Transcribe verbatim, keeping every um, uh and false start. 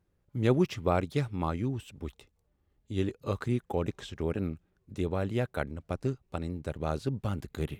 مےٚ وُچھ واریاہ مایوس بُتھۍ ییٚلہ ٲخری کوڈک سٹورن دیوالیہ کڑنہٕ پتہٕ پنٕنۍ دروازٕ بنٛد کٔرۍ۔